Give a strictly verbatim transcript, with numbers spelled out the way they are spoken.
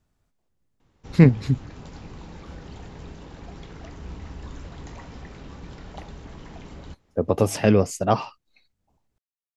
البطاطس حلوة الصراحة.